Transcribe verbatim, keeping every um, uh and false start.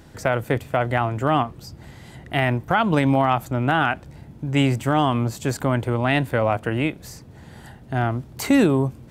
out of fifty-five gallon drums. And probably more often than not, these drums just go into a landfill after use. Um, two,